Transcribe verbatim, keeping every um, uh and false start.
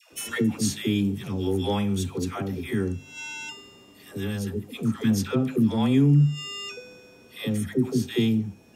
frequency and a low volume, so it's hard to hear. And then as it increments up in volume and frequency,